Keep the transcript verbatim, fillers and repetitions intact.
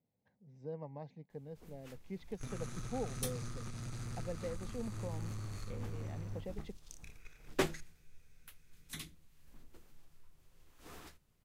זה ממש להיכנס לקישקס של הסיפור בעצם. אבל באיזשהו מקום, אני חושבת ש...